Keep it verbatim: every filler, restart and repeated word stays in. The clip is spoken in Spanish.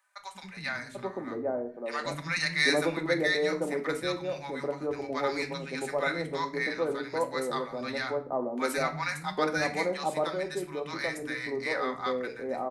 acostumbré ya a eso, la verdad. Yo me acostumbré ya que desde muy pequeño siempre ha sido como un hobby, un pasatiempo para mí, entonces yo siempre he visto eh, los animes pues hablando ya, pues en japonés, aparte de que yo sí también disfruto este, eh, aprender.